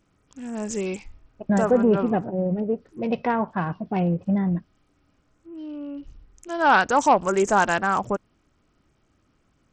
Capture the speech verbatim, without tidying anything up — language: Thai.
นั่นน่ะสิอย่างน้อยก็แต่มันแบบดีที่แบบเออไม่ได้ไม่ได้ก้าวขาเข้าไปที่นั่นอ่ะอืมนั่นแหละเจ้าของบริษัทอะนะคน